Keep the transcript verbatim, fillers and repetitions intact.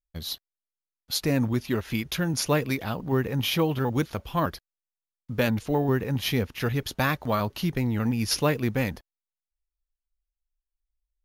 Stand with your feet turned slightly outward and shoulder width apart. Bend forward and shift your hips back while keeping your knees slightly bent.